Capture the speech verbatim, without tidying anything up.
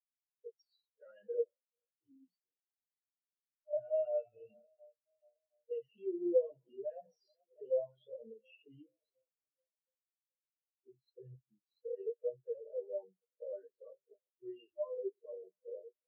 It's kind of confusing. Um, if you want less clocks on the sheet, it's going to say, okay, I want, for example, three horizontal